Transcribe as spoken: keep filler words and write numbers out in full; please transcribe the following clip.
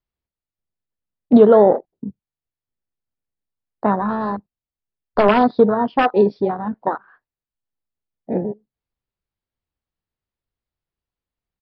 ยุโรปแต่ว่าแต่ว่าคิดว่าชอบเอเชียมากกว่าเออ